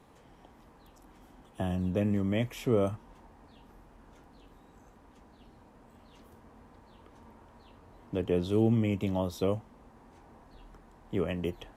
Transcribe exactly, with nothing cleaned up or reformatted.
And then you make sure that your Zoom meeting also, you end it